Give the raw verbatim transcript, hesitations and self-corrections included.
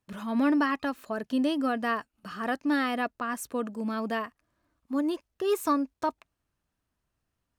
भ्रमणबाट फर्किँदै गर्दा भारतमा आएर पासपोर्ट गुमाउँदा म निकै सन्तप्त